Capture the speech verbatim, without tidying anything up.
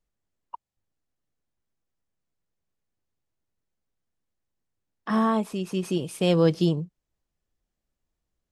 Ah, sí, sí, sí, cebollín.